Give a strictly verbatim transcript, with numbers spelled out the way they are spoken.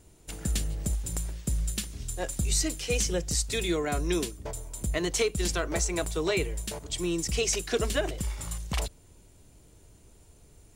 Uh, you said Casey left the studio around noon, and the tape didn't start messing up till later, which means Casey couldn't have done it.